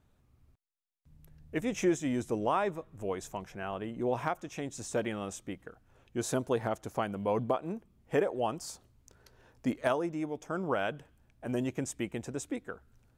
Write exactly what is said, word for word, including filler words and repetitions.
If you choose to use the live voice functionality, you will have to change the setting on the speaker. You'll simply have to find the mode button, hit it once, the L E D will turn red, and then you can speak into the speaker.